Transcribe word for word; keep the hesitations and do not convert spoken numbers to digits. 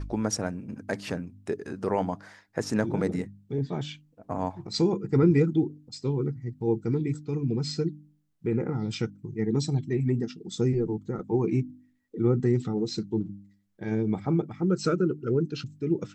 تكون مثلا اكشن ت- دراما، تحس انها لا لا كوميديا. ما ينفعش. اه. اصل هو كمان بياخدوا، اصل هو اقول لك حاجه، هو كمان بيختار الممثل بناء على شكله. يعني مثلا هتلاقي هنيدي عشان قصير وبتاع، فهو ايه، الواد ده ينفع ممثل كوميدي. آه محمد محمد سعد، لو انت شفت له